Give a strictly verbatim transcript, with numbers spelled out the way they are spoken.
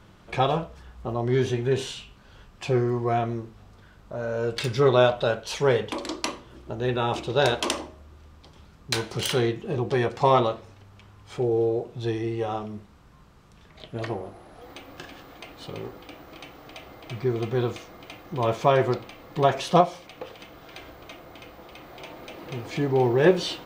cutter, and I'm using this to um, uh, to drill out that thread, and then after that we'll proceed. It'll be a pilot for the, um, the other one. So I'll give it a bit of my favourite black stuff, and a few more revs.